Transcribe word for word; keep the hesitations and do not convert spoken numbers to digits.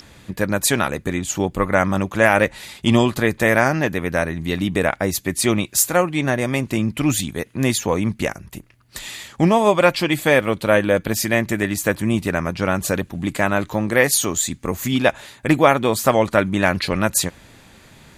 internazionale per il suo programma nucleare. Inoltre Teheran deve dare il via libera a ispezioni straordinariamente intrusive nei suoi impianti. Un nuovo braccio di ferro tra il Presidente degli Stati Uniti e la maggioranza repubblicana al Congresso si profila riguardo stavolta al bilancio nazionale.